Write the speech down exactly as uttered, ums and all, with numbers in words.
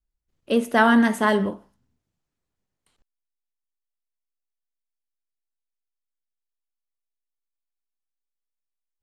Estaban a salvo.